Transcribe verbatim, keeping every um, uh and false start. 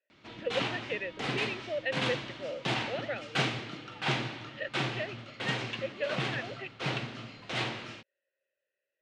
Complicated, meaningful, and mystical. What's wrong? Okay, take your time.